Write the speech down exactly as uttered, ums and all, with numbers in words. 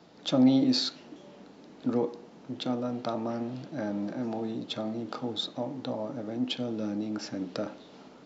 Changi East Road, Jalan Taman and M O E Changi Coast Outdoor Adventure Learning Centre